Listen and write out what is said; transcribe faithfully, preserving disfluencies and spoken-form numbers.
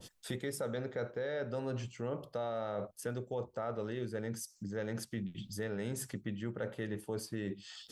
Fiquei sabendo que até Donald Trump está sendo cotado ali, o Zelensky, Zelensky, pedi- Zelensky pediu para que ele fosse